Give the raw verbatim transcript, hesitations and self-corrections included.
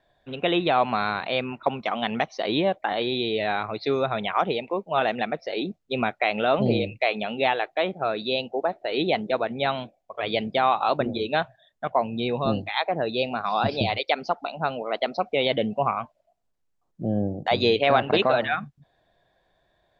những cái lý do mà em không chọn ngành bác sĩ á, tại vì à, hồi xưa hồi nhỏ thì em có ước mơ là em làm bác sĩ, nhưng mà càng lớn thì em Ừ. càng nhận ra là cái thời gian của bác sĩ dành cho bệnh nhân hoặc là dành cho ở bệnh Ừ. viện á, nó còn nhiều hơn Ừ. cả cái thời gian mà họ ở nhà để chăm sóc bản thân hoặc là chăm sóc cho gia đình của họ. Ừ. Tại Ừ. vì theo Tức là anh phải biết rồi có. đó,